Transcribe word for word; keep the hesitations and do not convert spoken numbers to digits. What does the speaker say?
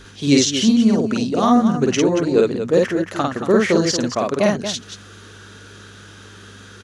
He is genial beyond the majority of inveterate controversialists and propagandists.